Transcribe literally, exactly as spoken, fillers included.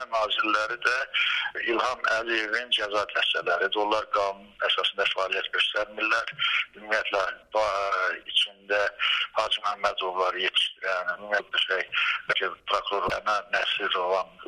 Nazirləri də İlham Əliyevin cəza dəstələridir. Onlar qanun əsasında fəaliyyət göstərmirlər. Ümumiyyətlə, içində Hacı Məmmədov var yetişdirən, ümumiyyətlə, prokurorlarına nəsir olan